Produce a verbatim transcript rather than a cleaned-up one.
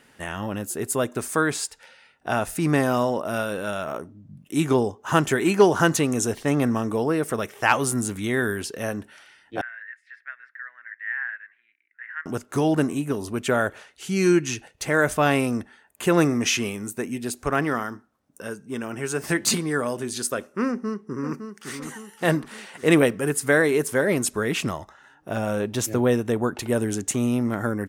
now, and it's it's like the first uh, female uh, uh, eagle hunter. Eagle hunting is a thing in Mongolia for like thousands of years, and yeah. uh, it's just about this girl and her dad, and he they hunt with golden eagles, which are huge, terrifying killing machines that you just put on your arm. Uh, you know, and here's a thirteen year old who's just like, mm, mm, mm, mm, mm. And anyway, but it's very, it's very inspirational. Uh, just yeah. the way that they work together as a team, her and her